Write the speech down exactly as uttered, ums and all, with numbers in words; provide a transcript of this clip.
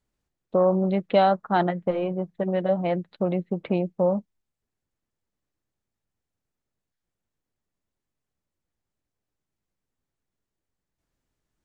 तो मुझे क्या खाना चाहिए जिससे मेरा हेल्थ थोड़ी सी ठीक हो।